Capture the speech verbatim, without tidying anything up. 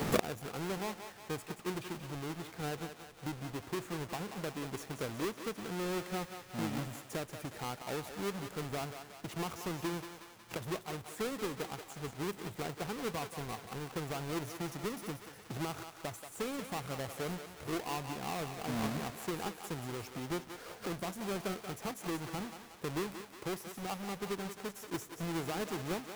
Da ist ein anderer. Es gibt unterschiedliche Möglichkeiten, wie die depotführenden Banken, bei denen das hinterlegt wird in Amerika, die dieses Zertifikat ausgeben. Die können sagen, ich mache so ein Ding, dass nur ein Zehntel der Aktie vergeht, um leichter handelbar zu machen. Andere können sagen, nee, das ist viel zu günstig. Ich mache das Zehnfache davon pro A G A, also ein A G A zehn Aktien widerspiegelt. Und was ich euch dann ans Herz legen kann, der Link, postet Sie nachher mal bitte ganz kurz, ist diese Seite hier.